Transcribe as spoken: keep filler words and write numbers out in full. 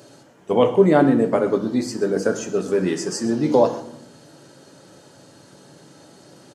Dopo alcuni anni nei paracadutisti dell'esercito svedese si dedicò a